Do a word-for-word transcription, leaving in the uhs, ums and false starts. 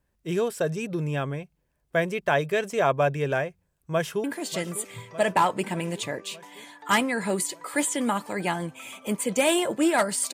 इहो सॼी दुनिया में पंहिंजी टाइगर जी आबादीअ लाइ मशहूर Christians, but about becoming the church. I'm your host, Kristen Mockler-Young, and today we are